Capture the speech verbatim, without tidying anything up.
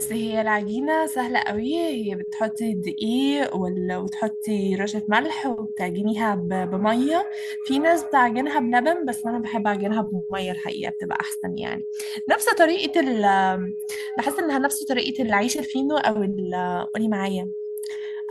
بس هي العجينة سهلة قوي. هي بتحطي دقيق ولا وتحطي رشة ملح وبتعجنيها ب- بمية. في ناس بتعجنها بلبن بس أنا بحب أعجنها بمية، الحقيقة بتبقى أحسن يعني. نفس طريقة ال بحس إنها نفس طريقة العيش الفينو أو ال قولي معايا